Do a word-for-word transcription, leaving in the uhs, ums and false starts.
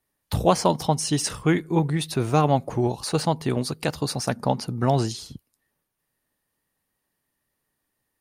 trois cent trente-six rue Auguste Warmencourt, soixante et onze, quatre cent cinquante, Blanzy